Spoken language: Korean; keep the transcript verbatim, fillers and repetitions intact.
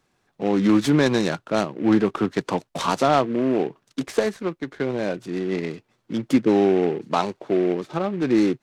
어 요즘에는 약간 오히려 그렇게 더 과장하고 익살스럽게 표현해야지 인기도 많고 사람들이